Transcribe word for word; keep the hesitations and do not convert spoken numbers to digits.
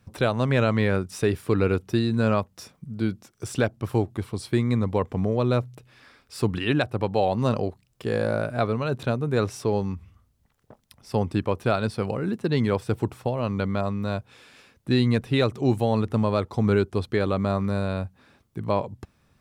Träna mera med sig fulla rutiner, att du släpper fokus från svingen och bara på målet, så blir det lättare på banan. Och eh, även om man är tränat en del som sån typ av träning, så var det lite ringrar av sig fortfarande, men eh, det är inget helt ovanligt när man väl kommer ut och spelar, men eh, det var